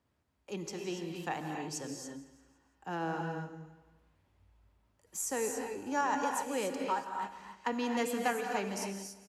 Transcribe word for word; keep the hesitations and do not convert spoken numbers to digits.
intervened for any reason. Um, so, yeah, it's weird. I, I mean, there's a very famous